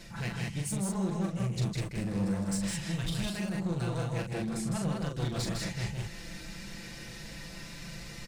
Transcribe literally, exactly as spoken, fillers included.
はい、いつも通りの延長中継でございます。今、弾き語りのコーナーをやっております。まだまだ踊りましょう。